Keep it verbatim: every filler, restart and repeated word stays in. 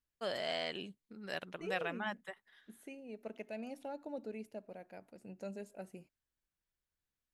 del- de, de Sí, remate. sí, porque también estaba como turista por acá, pues entonces así.